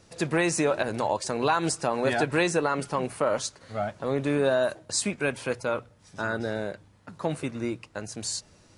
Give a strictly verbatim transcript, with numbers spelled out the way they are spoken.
We have to braise the, uh, not ox tongue, lamb's tongue. We have yeah. to braise the lamb's tongue first. Right. And we're going to do uh, a sweetbread fritter and uh, a confit leek and some